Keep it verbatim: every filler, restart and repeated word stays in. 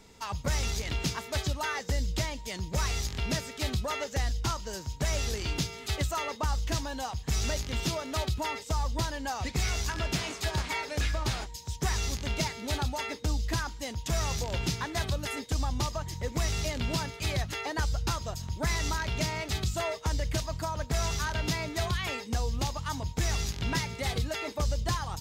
Banking, I specialize in ganking white Mexican brothers and others daily. It's all about coming up, making sure no punks are running up. Because I'm a gangster having fun, strapped with the gat when I'm walking through Compton. Terrible, I never listened to my mother. It went in one ear and out the other. Ran my gang, so undercover, call a girl out of name. Yo, I ain't no lover, I'm a pimp, Mac Daddy, looking for the dollar.